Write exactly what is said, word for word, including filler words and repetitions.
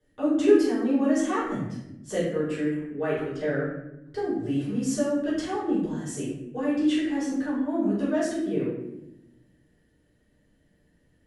Oh, do tell me what has happened, said Gertrude, white with terror. Don't leave me so, but tell me, Blassie, why Dietrich hasn't come home with the rest of you.